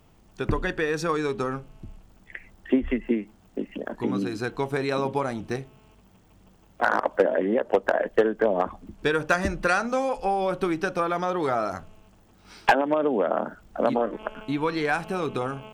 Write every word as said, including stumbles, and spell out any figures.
¿Te toca I P S hoy, doctor? Sí, sí, sí. sí, sí ¿Cómo se dice? Coferiado por ahí, ¿te? Ah, pero ahí pues, ese es el trabajo. ¿Pero estás entrando o estuviste toda la madrugada? A la madrugada, a la ¿Y, madrugada. ¿Y boleaste, doctor?